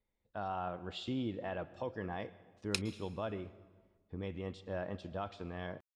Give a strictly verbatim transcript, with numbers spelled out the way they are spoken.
uh, Rashid at a poker night through a mutual buddy who made the int uh, introduction there.